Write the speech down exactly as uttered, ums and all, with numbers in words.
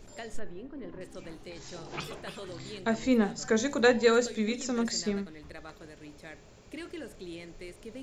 Афина, скажи, куда делась певица Максим?